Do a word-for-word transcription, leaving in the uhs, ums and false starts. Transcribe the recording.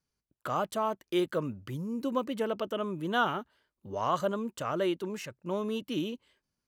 काचात् एकं बिन्दुमपि जलपतनं विना वाहनं चालयितुं शक्नोमीति